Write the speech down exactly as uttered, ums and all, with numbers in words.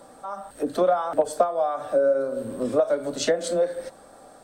która powstała w latach dwutysięcznych.